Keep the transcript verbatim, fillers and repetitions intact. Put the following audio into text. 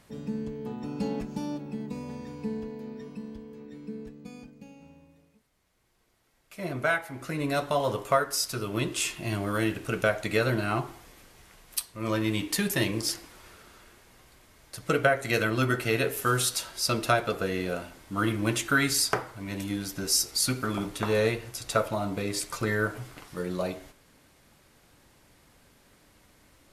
Okay, I'm back from cleaning up all of the parts to the winch, and we're ready to put it back together now. We're going to need two things to put it back together and lubricate it. First, some type of a uh, marine winch grease. I'm going to use this Super Lube today. It's a Teflon based, clear, very light